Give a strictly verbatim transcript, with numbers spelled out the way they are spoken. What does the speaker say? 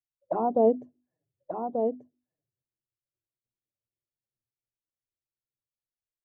Arbeit, Arbeit.